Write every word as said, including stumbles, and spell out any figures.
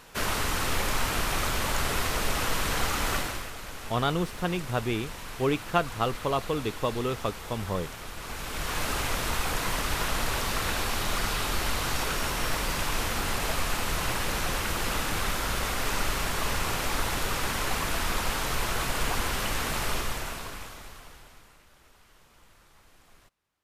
অনানুষ্ঠানিকভাৱেই পৰীক্ষাত ভাল ফলাফল দেখুৱাবলৈ সক্ষম হয়।